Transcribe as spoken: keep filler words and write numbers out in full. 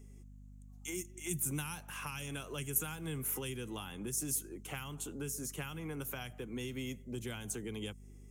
it it's not high enough. Like, it's not an inflated line. This is count. This is counting in the fact that maybe the Giants are going to get